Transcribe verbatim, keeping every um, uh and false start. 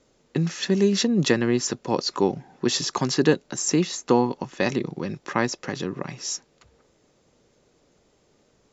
inflation generally supports gold which is considered A safe store of value when price pressures rise